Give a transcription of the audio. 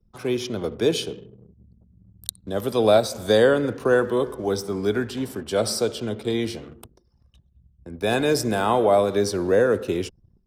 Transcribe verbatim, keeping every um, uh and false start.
creation of a bishop. Nevertheless, there in the prayer book was the liturgy for just such an occasion. And then as now, while it is a rare occasion,